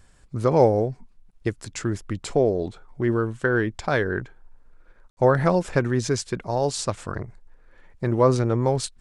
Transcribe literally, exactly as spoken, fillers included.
Though, if the truth be told, we were very tired. Our health had resisted all suffering, and was in a most